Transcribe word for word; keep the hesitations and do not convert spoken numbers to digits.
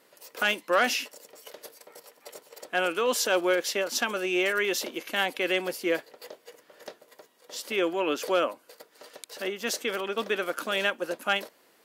paintbrush, and it also works out some of the areas that you can't get in with your steel wool as well. So you just give it a little bit of a clean up with the paint